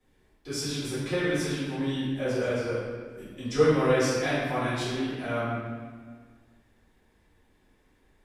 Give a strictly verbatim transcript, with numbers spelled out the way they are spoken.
decision is a clever decision for me as a, as a enjoying my racing and financially. Um,